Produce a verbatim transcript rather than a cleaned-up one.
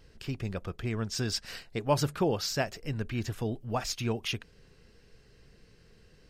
Keeping up appearances, it was of course set in the beautiful West Yorkshire